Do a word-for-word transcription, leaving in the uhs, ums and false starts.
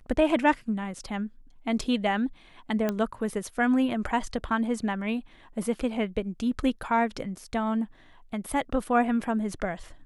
But they had recognized him, and he them, and their look was as firmly impressed upon his memory as if it had been deeply carved in stone and set before him from his birth.